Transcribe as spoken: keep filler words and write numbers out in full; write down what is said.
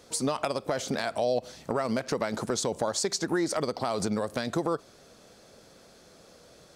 It's not out of the question at all around Metro Vancouver so far. Six degrees out of the clouds in North Vancouver.